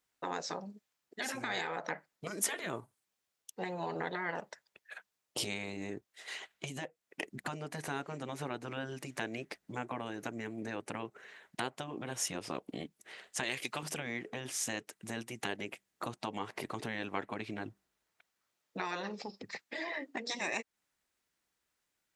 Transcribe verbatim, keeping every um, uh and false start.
No pasó. Yo sí. Nunca vi Avatar. ¿En serio? Ninguno, la verdad. Que cuando te estaba contando sobre todo lo del Titanic, me acordé también de otro dato gracioso. ¿Sabías que construir el set del Titanic costó más que construir el barco original? No, no. Aquí